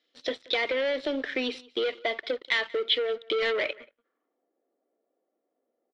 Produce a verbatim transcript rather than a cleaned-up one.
The scatterers increase the effective aperture of the array.